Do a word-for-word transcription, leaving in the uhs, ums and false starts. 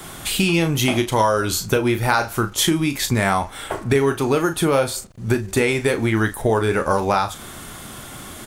P M G guitars that we've had for two weeks now. They were delivered to us the day that we recorded our last